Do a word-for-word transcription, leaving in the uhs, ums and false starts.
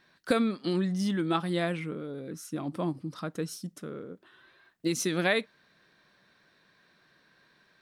Comme on le dit, le mariage, euh, c'est un peu un contrat tacite. Euh, et c'est vrai